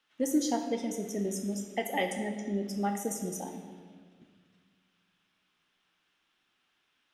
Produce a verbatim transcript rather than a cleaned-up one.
Wissenschaftlicher Sozialismus als Alternative zum Marxismus ein.